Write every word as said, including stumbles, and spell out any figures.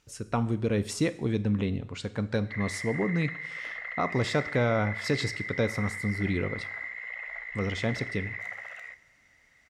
Там выбирай все уведомления, потому что контент у нас свободный, а площадка всячески пытается нас цензурировать. Возвращаемся к теме.